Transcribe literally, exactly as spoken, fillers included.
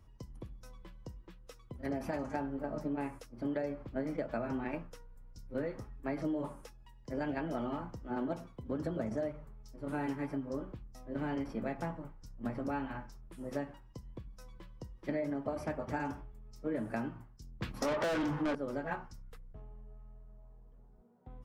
Đây là size của Samsung Optima. Trong đây nó giới thiệu cả ba máy. Với máy số một, thời gian gắn của nó là mất bốn phẩy bảy giây, máy số hai là hai trăm bốn mươi, máy số hai là chỉ bypass thôi, máy số ba là mười giây. Trên đây nó có cycle time, số điểm cắm, số tên là rổ rác áp.